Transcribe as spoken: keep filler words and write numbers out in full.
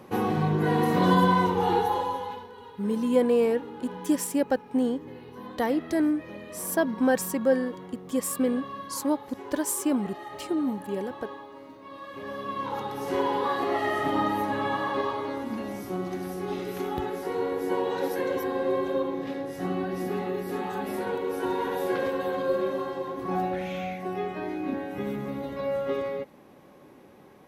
Millionaire इत्यस्य पत्नी टैटन् submersible इत्यस्मिन् स्वपुत्रस्य मृत्युं व्यलपत्।